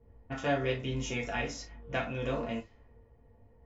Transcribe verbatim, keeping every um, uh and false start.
matcha, red bean shaved ice, duck noodle, and